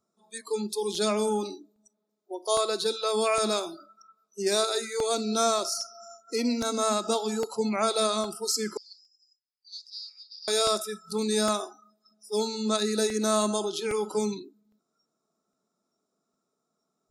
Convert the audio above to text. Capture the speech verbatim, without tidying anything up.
بكم ترجعون. وقال جل وعلا: يا أيها الناس إنما بغيكم على أنفسكم متاع الحياة الدنيا ثم إلينا مرجعكم